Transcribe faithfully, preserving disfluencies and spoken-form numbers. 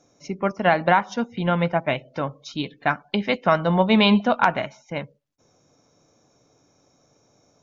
Si porterà il braccio fino a metà petto, circa, effettuando un movimento ad S.